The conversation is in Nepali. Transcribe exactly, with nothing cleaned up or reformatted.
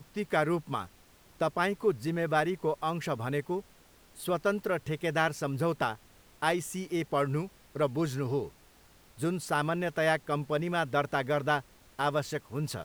व्यक्तिका रूपमा, तपाईँको जिम्मेवारीको अंश भनेको स्वतन्त्र ठेकेदार सम्झौता, आइसिए पढ्नु र बुझ्नु हो, जुन सामान्यतया कम्पनीमा दर्ता गर्दा आवश्यक हुन्छ।